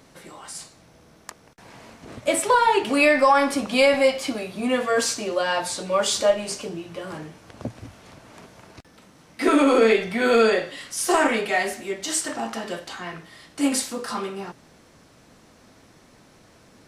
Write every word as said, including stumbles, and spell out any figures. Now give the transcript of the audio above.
of yours. It's like we are going to give it to a university lab so more studies can be done. Good, good. Sorry guys, we are just about out of time. Thanks for coming out.